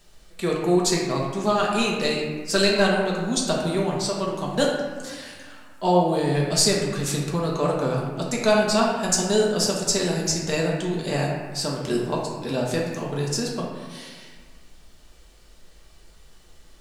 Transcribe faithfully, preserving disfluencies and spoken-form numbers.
gjort gode ting nok. Du var en dag, så længe der er nogen, der kan huske dig på jorden, så må du komme ned og, øh, og se, om du kan finde på noget godt at gøre. Og det gør han så. Han tager ned, og så fortæller han sin datter, du er, som er blevet voksen, eller femten år på det her tidspunkt,